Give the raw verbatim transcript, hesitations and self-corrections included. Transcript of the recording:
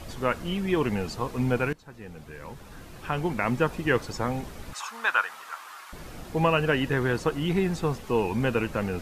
선수가 이 위에 오르면서 은메달을 차지했는데요. 한국 남자 피겨 역사상 첫 메달입니다. 뿐만 아니라 이 대회에서 이혜인 선수도 은메달을 따면서